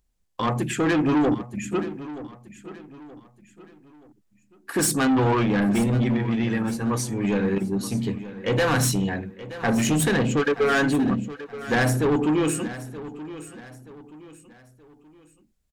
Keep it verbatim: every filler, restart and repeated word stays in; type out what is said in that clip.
Artık şöyle bir durum oluştu. Kısmen doğru yani. Benim gibi biriyle mesela nasıl mücadele edebilirsin ki? Edemezsin yani. Ha, düşünsene şöyle bir öğrencim var. Derste oturuyorsun.